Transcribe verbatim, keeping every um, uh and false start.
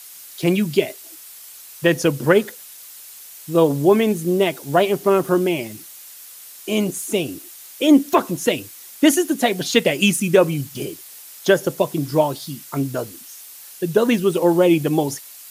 can you get that to break the woman's neck right in front of her man? Insane. In fucking insane. This is the type of shit that E C W did just to fucking draw heat on Dudley's. The Dudleys was already the most